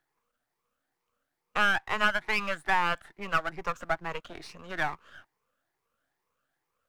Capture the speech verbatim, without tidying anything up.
Uh, another thing is that, you know, when he talks about medication, you know,